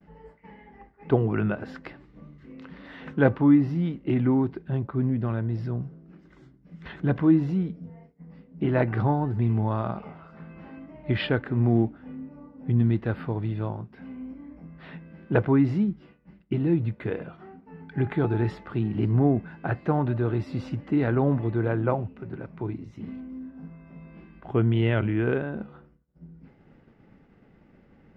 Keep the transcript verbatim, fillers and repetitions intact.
Tombe le masque. La poésie est l'hôte inconnu dans la maison. La poésie est la grande mémoire, et chaque mot une métaphore vivante. La poésie est l'œil du cœur, le cœur de l'esprit. Les mots attendent de ressusciter à l'ombre de la lampe de la poésie. Première lueur,